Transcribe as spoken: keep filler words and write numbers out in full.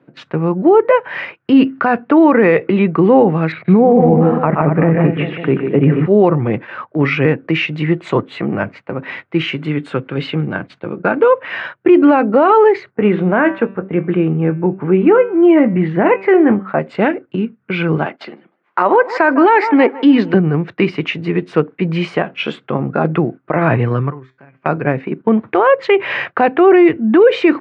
года и которое легло в основу орфографической реформы уже тысяча девятьсот семнадцатого — тысяча девятьсот восемнадцатого годов, предлагалось признать употребление буквы «ё» необязательным, хотя и желательным. А вот согласно изданным в тысяча девятьсот пятьдесят шестом году правилам русской орфографии и пунктуации, которые до сих